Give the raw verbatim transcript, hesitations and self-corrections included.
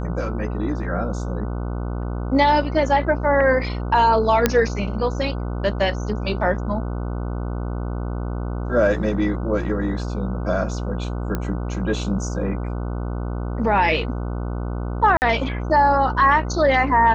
I think that would make it easier, honestly. No, because I prefer a larger single sink, but that's just me personal. Right, maybe what you were used to in the past for, for tra- tradition's sake. Right. All right, so actually I have